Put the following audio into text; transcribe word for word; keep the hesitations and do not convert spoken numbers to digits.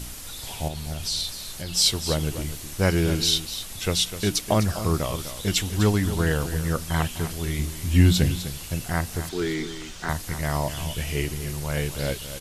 calmness and serenity that is just, it's unheard of. It's really rare when you're actively using and actively acting out and behaving in a way that